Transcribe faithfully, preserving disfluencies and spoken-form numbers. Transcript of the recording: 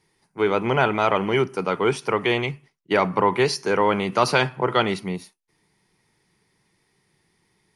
Võivad mõnel määral mõjutada ka östrogeeni ja progesterooni tase organismis.